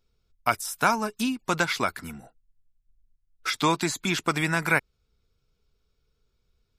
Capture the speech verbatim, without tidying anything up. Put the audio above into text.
отстала и подошла к нему. «Что ты спишь под виноградником?»